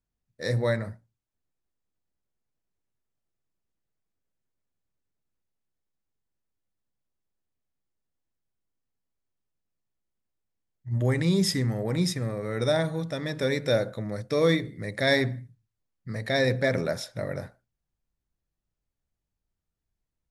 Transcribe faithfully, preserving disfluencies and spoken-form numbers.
Es bueno. Buenísimo, buenísimo. De verdad, justamente ahorita como estoy, me cae, me cae de perlas, la verdad.